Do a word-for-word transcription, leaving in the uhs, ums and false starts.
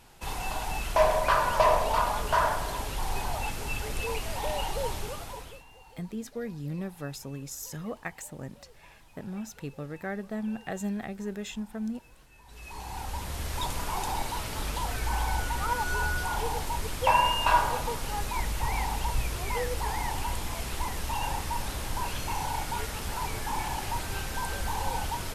And these were universally so excellent that most people regarded them as an exhibition from the